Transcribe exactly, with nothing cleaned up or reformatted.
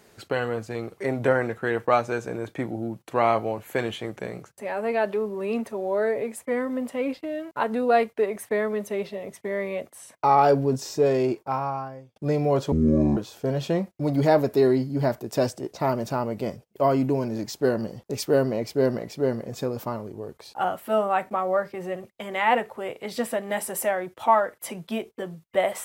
experimenting in during the creative process, and there's people who thrive on finishing things. See, I think I do lean toward experimentation. I do like the experimentation experience. I would say I lean more towards finishing. When you have a theory, you have to test it time and time again. All you're doing is experiment, experiment, experiment, experiment until it finally works. Uh, feeling like my work is in, inadequate is just a necessary part to get the best